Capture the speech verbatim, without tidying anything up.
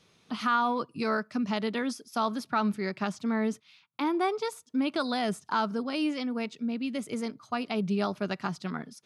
how your competitors solve this problem for your customers, and then just make a list of the ways in which maybe this isn't quite ideal for the customers.